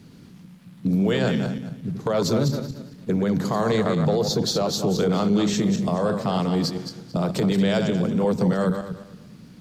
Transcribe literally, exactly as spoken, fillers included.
When the President and Win Carney are both successful in unleashing our economies, uh, can you imagine what North America